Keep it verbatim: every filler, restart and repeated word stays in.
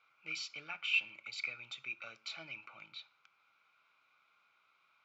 This election is going to be a turning point.